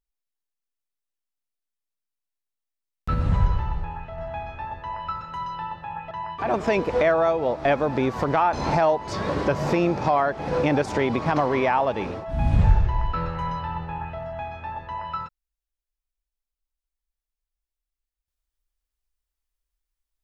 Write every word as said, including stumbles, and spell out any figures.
I don't think Aero will ever be forgotten. Helped the theme park industry become a reality.